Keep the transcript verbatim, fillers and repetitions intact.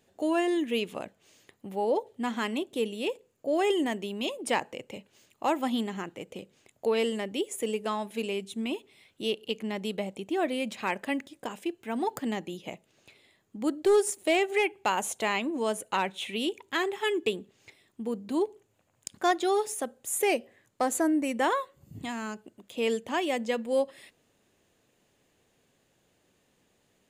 कोयल river. वो नहाने के लिए कोयल नदी में जाते थे और वहीं नहाते थे। कोयल नदी सिलीगांव विलेज में ये एक नदी बहती थी और ये झारखंड की काफ़ी प्रमुख नदी है। बुद्धू's favorite pastime was archery and hunting। बुद्धू का जो सबसे पसंदीदा खेल था, या जब वो